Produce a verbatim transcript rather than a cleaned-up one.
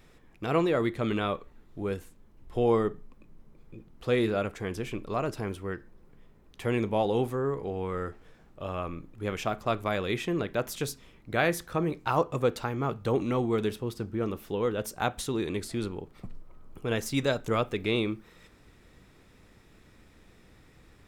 not only are we coming out with poor plays out of transition, a lot of times we're turning the ball over, or um, we have a shot clock violation. Like, that's just guys coming out of a timeout don't know where they're supposed to be on the floor. That's absolutely inexcusable. When I see that throughout the game,